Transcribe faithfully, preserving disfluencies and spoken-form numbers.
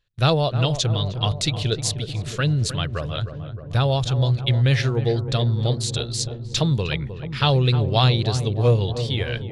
Thou art not among articulate-speaking friends, my brother. Thou art among immeasurable dumb monsters, tumbling, howling wide as the world here.